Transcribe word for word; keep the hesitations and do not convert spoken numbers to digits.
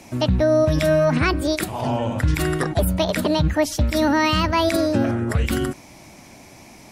To you हाजी, इस पे इतने खुश क्यों है भाई?